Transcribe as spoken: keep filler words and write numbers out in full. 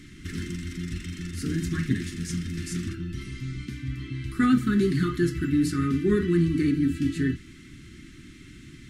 So that's my connection to something this summer. Crowdfunding helped us produce our award-winning debut feature,